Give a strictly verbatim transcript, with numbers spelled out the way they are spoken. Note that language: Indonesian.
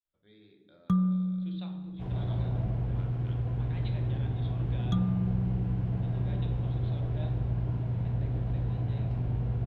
Tapi uh, susah untuk diterangkan. Makanya kan jalan di surga.